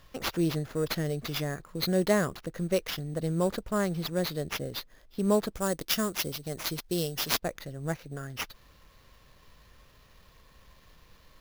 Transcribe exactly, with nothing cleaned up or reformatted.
The next reason for returning to Jacques was no doubt the conviction that in multiplying his residences he multiplied the chances against his being suspected and recognized.